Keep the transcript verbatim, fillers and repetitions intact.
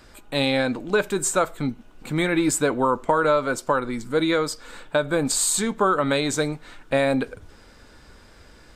and lifted stuff com communities that we're a part of as part of these videos have been super amazing, and